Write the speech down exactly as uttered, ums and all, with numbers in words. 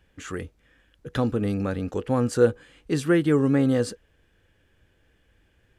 Accompanying Marin Cotoanță is Radio Romania's